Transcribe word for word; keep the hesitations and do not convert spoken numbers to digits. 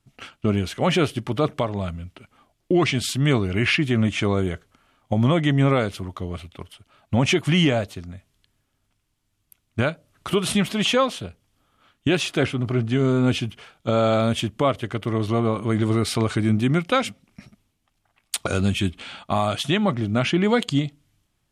Дворецкого. Он сейчас депутат парламента. Очень смелый, решительный человек. Он многим не нравится в руководстве Турции. Но он человек влиятельный. Да? Кто-то с ним встречался? Я считаю, что, например, значит, значит, партия, которую возглавлял Салахаддин Демирташ, значит, а с ней могли наши леваки.